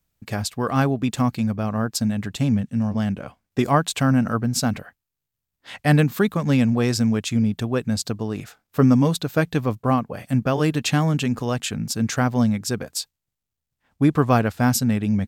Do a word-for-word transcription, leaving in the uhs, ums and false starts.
podcast where I will be talking about arts and entertainment in Orlando, the arts turn an urban center, and infrequently in ways in which you need to witness to believe, from the most effective of Broadway and ballet to challenging collections and traveling exhibits. We provide a fascinating mix